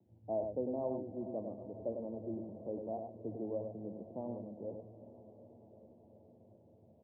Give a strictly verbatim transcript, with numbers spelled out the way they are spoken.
Uh, so now we've done the state manager, you can close that because you're working with the town manager.